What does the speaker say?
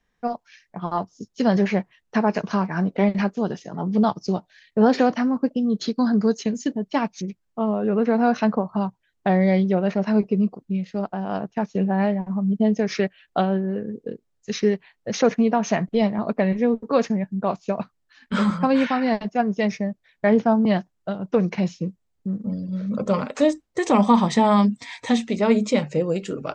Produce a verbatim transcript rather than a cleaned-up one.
然后基本就是他把整套，然后你跟着他做就行了，无脑做。有的时候他们会给你提供很多情绪的价值，呃，有的时候他会喊口号，呃，有的时候他会给你鼓励说，呃，跳起来，然后明天就是呃，就是瘦成一道闪电，然后感觉这个过程也很搞笑。他们一方面教你健身，然后一方面呃逗你开心。嗯，嗯，我懂了。这这种的话，好像它是比较以减肥为主的吧？